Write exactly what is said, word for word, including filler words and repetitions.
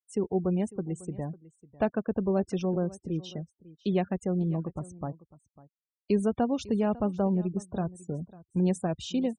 оба места для себя, так как это была тяжелая встреча, и я хотел немного поспать. Из-за того, что я опоздал на регистрацию, мне сообщили,